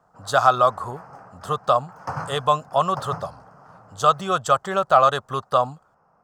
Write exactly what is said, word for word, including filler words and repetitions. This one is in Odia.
ଯାହା ଲଘୁ, ଧ୍ରୁତମ୍ ଏବଂ ଅନୁଧ୍ରୁତମ୍, ଯଦିଓ ଜଟିଳ ତାଳରେ ପ୍ଲୁତମ୍